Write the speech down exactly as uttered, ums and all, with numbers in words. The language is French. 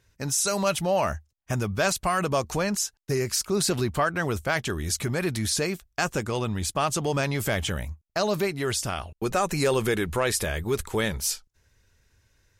and so much more. And the best part about Quince, they exclusively partner with factories committed to safe, ethical, and responsible manufacturing. Elevate your style without the elevated price tag with Quince.